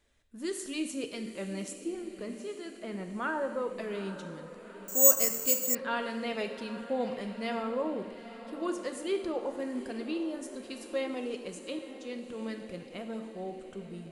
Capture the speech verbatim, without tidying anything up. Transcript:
This Lizzie and Ernestine considered an admirable arrangement, for as Captain Allen never came home and never wrote, he was as little of an inconvenience to his family as any gentleman can ever hope to be.